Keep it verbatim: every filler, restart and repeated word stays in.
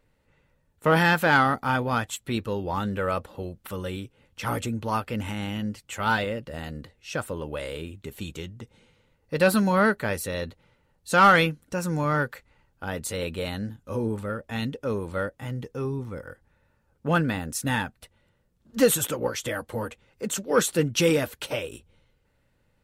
For a half hour I watched people wander up hopefully, charging block in hand, try it, and shuffle away, defeated. "It doesn't work," I said. "Sorry, it doesn't work," I'd say again, over and over and over. One man snapped, "This is the worst airport. It's worse than J F K."